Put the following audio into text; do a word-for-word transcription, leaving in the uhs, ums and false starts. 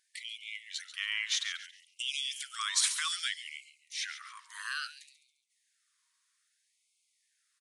He is engaged in unauthorized filming. Shut up.